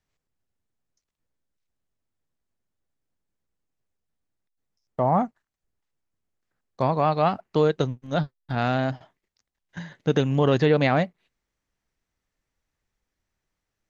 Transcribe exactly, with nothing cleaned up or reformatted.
có có có có tôi từng á, à, tôi từng mua đồ chơi cho mèo ấy.